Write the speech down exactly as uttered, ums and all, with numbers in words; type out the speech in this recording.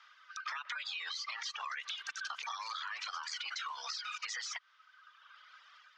Proper use and storage of all high-velocity tools is essential.